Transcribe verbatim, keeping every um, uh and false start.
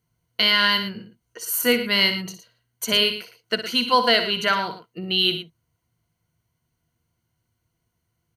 and Sigmund take the people that we don't need